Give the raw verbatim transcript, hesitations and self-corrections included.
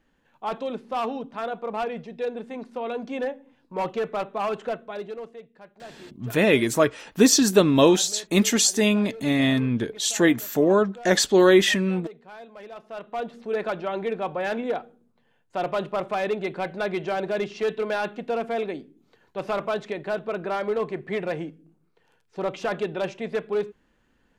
अतुल साहू थाना प्रभारी जितेंद्र सिंह सोलंकी ने मौके पर पहुंचकर परिजनों से घटना की vague. It's like this is the most interesting and straightforward exploration. घायल महिला सरपंच सुरेखा जांगीर का बयान लिया। सरपंच पर फायरिंग की घटना की जानकारी क्षेत्र में आग की तरह फैल गई तो सरपंच के घर पर ग्रामीणों की भीड़ रही। सुरक्षा की दृष्टि से पुलिस